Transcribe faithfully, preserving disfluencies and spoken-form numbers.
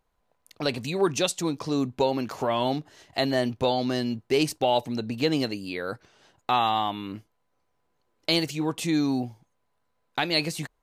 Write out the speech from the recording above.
like if you were just to include Bowman Chrome and then Bowman Baseball from the beginning of the year, um, and if you were to, I mean, I guess you